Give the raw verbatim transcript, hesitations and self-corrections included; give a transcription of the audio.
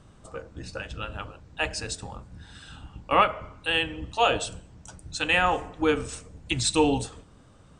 but at this stage I don't have access to one. All right, and close. So now we've installed